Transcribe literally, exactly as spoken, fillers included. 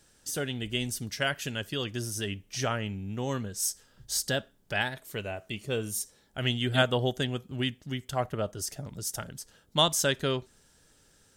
starting to gain some traction. I feel like this is a ginormous step back for that because, I mean, you had the whole thing with, we, we've talked about this countless times. Mob Psycho,